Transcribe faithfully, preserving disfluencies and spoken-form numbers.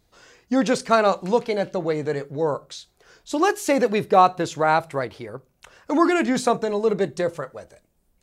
You're just kind of looking at the way that it works. So let's say that we've got this raft right here, and we're going to do something a little bit different with it.